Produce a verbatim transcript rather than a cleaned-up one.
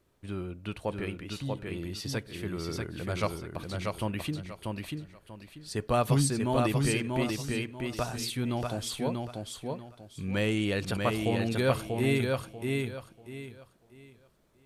de deux trois péripéties, et c'est ça qui fait le la majeure partie du film. du film. C'est pas forcément des péripéties passionnantes en soi, en soi, mais elles tirent pas trop en longueur et